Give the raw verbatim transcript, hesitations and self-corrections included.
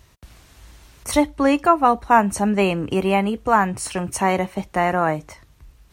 Treblu gofal plant am ddim i rieni blant rhwng tair a phedair oed.